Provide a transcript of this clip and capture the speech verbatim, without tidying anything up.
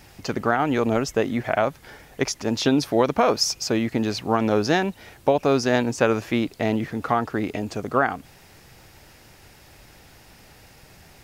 to the ground, you'll notice that you have extensions for the posts. So you can just run those in, bolt those in instead of the feet, and you can concrete into the ground.